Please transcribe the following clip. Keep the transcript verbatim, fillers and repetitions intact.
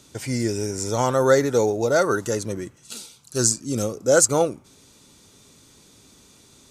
if he is exonerated or whatever the case may be. Because, you know, that's going